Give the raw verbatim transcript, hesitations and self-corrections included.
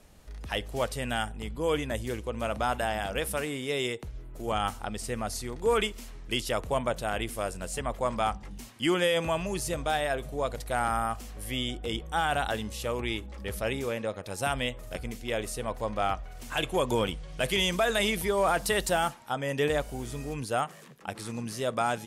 haikuwa tena ni goli, na hiyo ilikuwa mara baada ya referee yeye kuwa amesema sio goli, licha kwamba taarifa zinasema kwamba yule mwamuzi ambaye alikuwa katika V A R alimshauri referee waende wakatazame, lakini pia alisema kwamba halikuwa goli. Lakini mbali na hivyo, Arteta ameendelea kuzungumza akizungumzia baadhi